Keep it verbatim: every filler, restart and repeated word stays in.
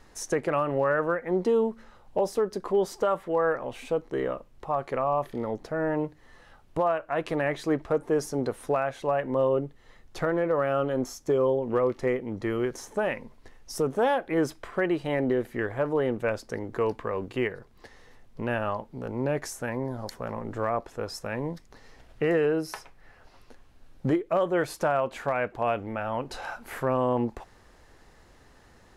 stick it on wherever, and do all sorts of cool stuff where I'll shut the uh, pocket off and it'll turn. But I can actually put this into flashlight mode, turn it around, and still rotate and do its thing. So that is pretty handy if you're heavily investing in GoPro gear. Now, the next thing, hopefully I don't drop this thing, is the other style tripod mount from